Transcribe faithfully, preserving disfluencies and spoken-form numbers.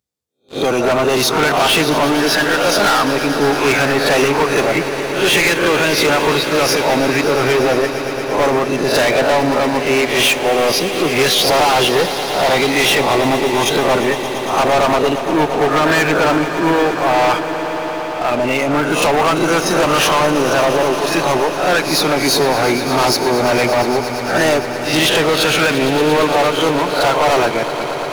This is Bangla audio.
ধরে যে আমাদের স্কুলের পাশে যে কমিউনিটি সেন্টারটা আছে না, আমরা কিন্তু ওইখানে চাইলেই করতে পারি। তো সেক্ষেত্রে ওখানে চেনা পরিস্থিতি আছে, কমের ভিতরে হয়ে যাবে। পরবর্তীতে জায়গাটাও মোটামুটি বেশ বড় আছে, তো গেস্ট যারা আসবে তারা কিন্তু এসে ভালো মতো বসতে পারবে। আবার আমাদের পুরো প্রোগ্রামের ভিতরে আমি পুরো মানে এমন একটু চমক আনতে চাচ্ছি যে আমরা সবাই মিলে যারা যারা উপস্থিত হবো তারা কিছু না কিছু হয় নাচবো, নালে গাবো, মানে জিনিসটাকে হচ্ছে আসলে মেমোরেবল করার জন্য যা করা লাগে।